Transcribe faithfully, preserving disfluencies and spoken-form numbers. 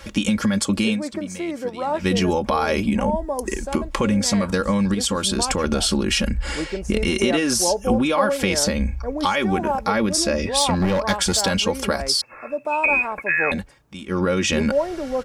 the incremental gains to be made for the individual by, you know, putting some of their own resources toward the solution. It, it is, we are facing, I would, I would say, some real existential threats. And the erosion